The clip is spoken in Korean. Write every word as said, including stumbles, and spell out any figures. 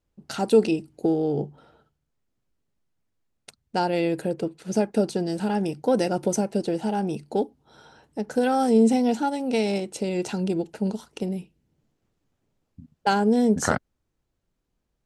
가족이 있고, 나를 그래도 보살펴주는 사람이 있고, 내가 보살펴줄 사람이 있고, 그런 인생을 사는 게 제일 장기 목표인 것 같긴 해. 나는 지, 그러니까